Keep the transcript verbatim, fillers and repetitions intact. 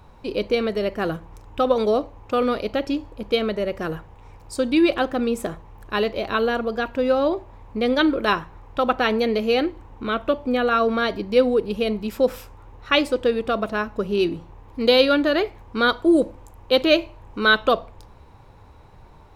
e temedere kala toɓo ngo tolno e tati e temedere kala so diwi alkamisa alet e allarba gartoyowo nde ganduɗa toɓata ñande hen ma top ñalawmaji dewoji hen ɗi foof hay so tawi toɓata ko heewi nde yontere ma ɓuuɓ ete ma top